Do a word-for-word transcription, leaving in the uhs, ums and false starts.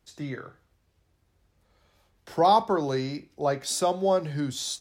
steer. Properly, like someone who's